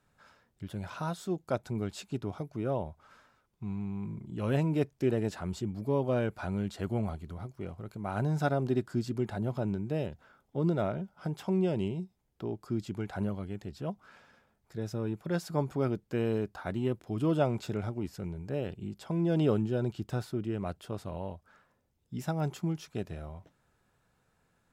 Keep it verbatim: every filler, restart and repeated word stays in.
일종의 하숙 같은 걸 치기도 하고요. 음, 여행객들에게 잠시 묵어갈 방을 제공하기도 하고요. 그렇게 많은 사람들이 그 집을 다녀갔는데 어느 날 한 청년이 또 그 집을 다녀가게 되죠. 그래서 이 포레스트 검프가 그때 다리에 보조 장치를 하고 있었는데 이 청년이 연주하는 기타 소리에 맞춰서 이상한 춤을 추게 돼요.